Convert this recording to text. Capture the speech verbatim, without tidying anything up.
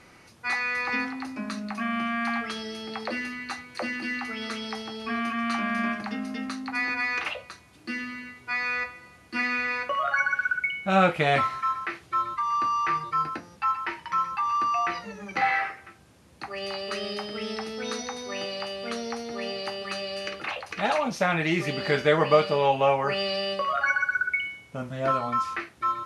Okay. That one sounded easy because they were both a little lower than the other ones.